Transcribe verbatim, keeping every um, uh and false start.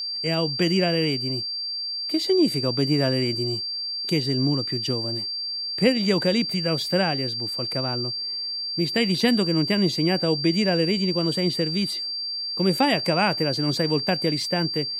e a obbedire alle redini. Che significa obbedire alle redini? Chiese il mulo più giovane. Per gli eucalipti d'Australia, sbuffò il cavallo. Mi stai dicendo che non ti hanno insegnato a obbedire alle redini quando sei in servizio? Come fai a cavartela se non sai voltarti all'istante